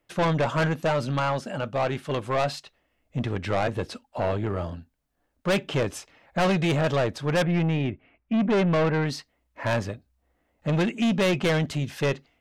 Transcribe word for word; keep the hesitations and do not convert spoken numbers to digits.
transformed one hundred thousand miles and a body full of rust into a drive that's all your own. Brake kits, L E D headlights, whatever you need, eBay Motors has it. And with eBay Guaranteed Fit,